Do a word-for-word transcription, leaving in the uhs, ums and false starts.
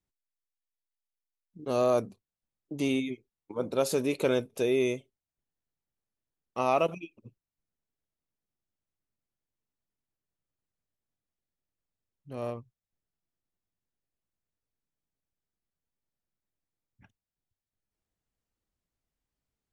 آه دي المدرسة دي كانت ايه؟ عربي. اه.